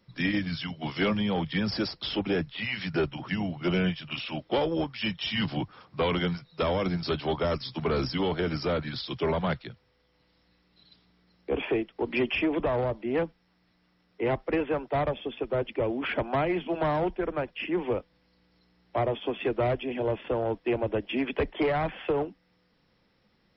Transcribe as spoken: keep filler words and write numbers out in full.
deles e o governo em audiências sobre a dívida do Rio Grande do Sul. Qual o objetivo da, Organ... da Ordem dos Advogados do Brasil ao realizar isso, doutor Lamacchia? Perfeito. O objetivo da O A B é apresentar à sociedade gaúcha mais uma alternativa para a sociedade em relação ao tema da dívida, que é a ação